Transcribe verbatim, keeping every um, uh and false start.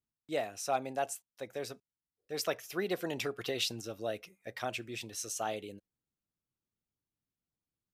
Yeah. So, I mean, that's like, there's a, there's like three different interpretations of like a contribution to society. And